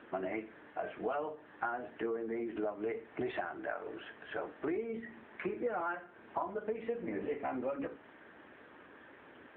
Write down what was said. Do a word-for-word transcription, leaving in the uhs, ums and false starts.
money as well as doing these lovely glissandos. So please keep your eye on the piece of music I'm going to